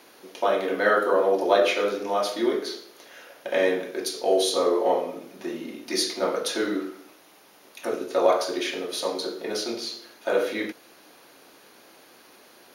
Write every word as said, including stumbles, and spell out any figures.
playing in America on all the late shows in the last few weeks. And it's also on the disc number two of the deluxe edition of Songs of Innocence. Had a few